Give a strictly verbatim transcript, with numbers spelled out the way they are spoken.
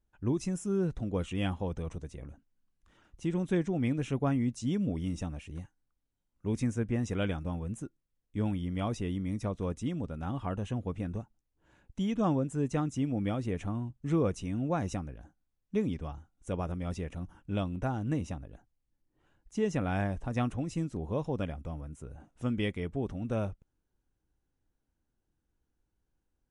卢钦斯通过实验后得出的结论，其中最著名的是关于吉姆印象的实验。卢钦斯编写了两段文字，用以描写一名叫做吉姆的男孩的生活片段。第一段文字将吉姆描写成热情外向的人，另一段则把他描写成冷淡内向的人。接下来他将重新组合后的两段文字分别给不同的